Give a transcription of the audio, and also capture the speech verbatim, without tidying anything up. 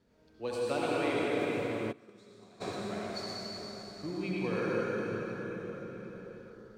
was done away with, crucified with Christ, who we were